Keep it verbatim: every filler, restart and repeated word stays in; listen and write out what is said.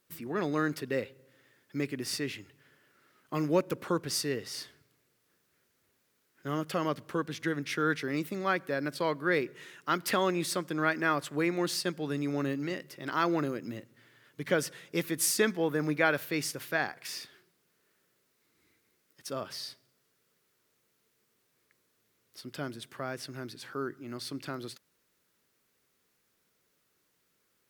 We're going to learn today and make a decision on what the purpose is. Now, I'm not talking about the purpose-driven church or anything like that, and that's all great. I'm telling you something right now. It's way more simple than you want to admit, and I want to admit. Because if it's simple, then we got to face the facts. It's us. Sometimes it's pride, sometimes it's hurt. You know, sometimes it's